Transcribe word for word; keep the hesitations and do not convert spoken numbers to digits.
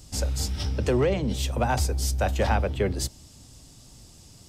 But the range of assets that you have at your disposal